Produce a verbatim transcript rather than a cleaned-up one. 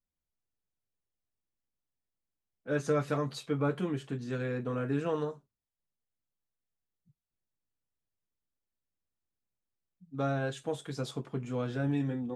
Eh, ça va faire un petit peu bateau, mais je te dirais dans la légende, hein. Bah, je pense que ça se reproduira jamais, même dans